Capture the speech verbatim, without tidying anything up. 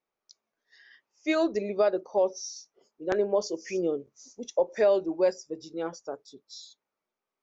Field delivered the court's unanimous opinion, which upheld the West Virginia statute.